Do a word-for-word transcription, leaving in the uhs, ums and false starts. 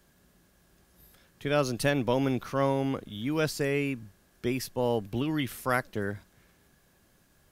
two thousand ten Bowman Chrome U S A Baseball Blue Refractor.